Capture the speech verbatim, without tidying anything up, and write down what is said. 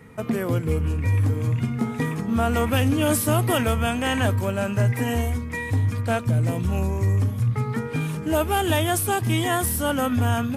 Ape olobi na yo maloba nyonso koloba na kolanda te kaka l'amour loba la yo soki ya solo mama